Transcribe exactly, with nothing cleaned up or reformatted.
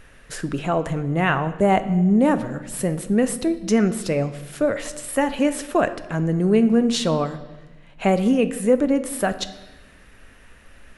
who beheld him now, that never since Mister Dimmesdale first set his foot on the New England shore had he exhibited such